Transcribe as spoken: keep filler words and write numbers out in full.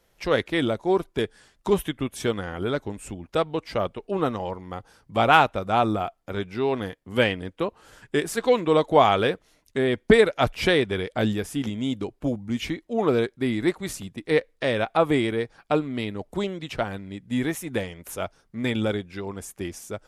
cioè che la Corte Costituzionale, la Consulta, ha bocciato una norma varata dalla Regione Veneto, eh, secondo la quale eh, per accedere agli asili nido pubblici uno de- dei requisiti è, era avere almeno quindici anni di residenza nella regione stessa.